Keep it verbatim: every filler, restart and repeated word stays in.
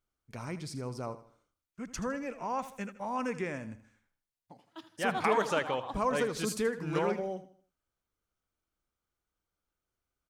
Guy just yells out, "You're turning it off and on again." Yeah, so power Derek, cycle. Power like cycle. So Derek literally, normal.